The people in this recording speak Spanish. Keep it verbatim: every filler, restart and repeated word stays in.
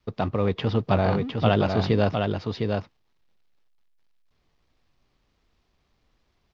tan provechoso para, provechoso para, para la sociedad, para la sociedad.